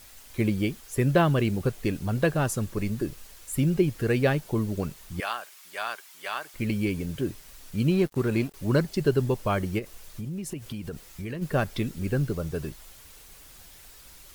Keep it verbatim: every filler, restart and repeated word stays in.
கிளியே செந்தாமரை முகத்தில் மந்தகாசம் புரிந்து சிந்தை திரையாய்க் கொள்வோன் யார் யார் யார் கிளியே என்று இனிய குரலில் உணர்ச்சி ததும்பப் பாடிய இன்னிசைக் கீதம் இளங்காற்றில் மிதந்து வந்தது.